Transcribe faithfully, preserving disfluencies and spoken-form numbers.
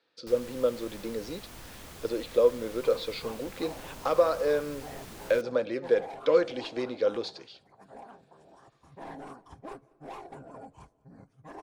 zusammen, wie man so die Dinge sieht. Also ich glaube, mir wird das ja schon gut gehen. Aber ähm, also mein Leben wäre deutlich weniger lustig.